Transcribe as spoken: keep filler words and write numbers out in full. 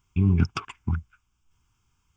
Niño tortuga.